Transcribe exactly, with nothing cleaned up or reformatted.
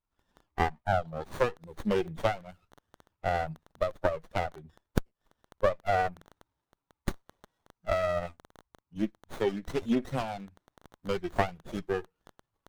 I'm almost certain it's made in China. Um, that's why it's copied. But um, uh, you so you can, you can maybe find cheaper